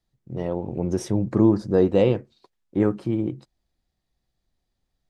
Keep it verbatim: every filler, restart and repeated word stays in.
né, o- vamos dizer assim, o bruto da ideia, eu que